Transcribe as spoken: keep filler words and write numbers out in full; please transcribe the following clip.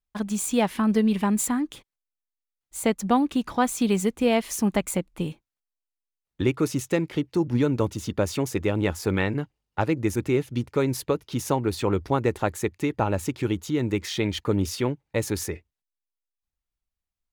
d'ici à fin deux mille vingt-cinq? Cette banque y croit si les E T F sont acceptés. L'écosystème crypto bouillonne d'anticipation ces dernières semaines, avec des E T F Bitcoin Spot qui semblent sur le point d'être acceptés par la Securities and Exchange Commission, S E C.